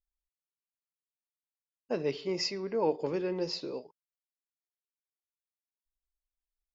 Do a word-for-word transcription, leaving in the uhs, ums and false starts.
Ad ak-n-siwleɣ uqbel ad n-asuɣ.